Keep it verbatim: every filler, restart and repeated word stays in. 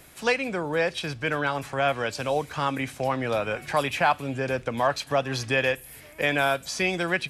Inflating the rich has been around forever. It's an old comedy formula. The Charlie Chaplin did it, the Marx Brothers did it, and uh, seeing the rich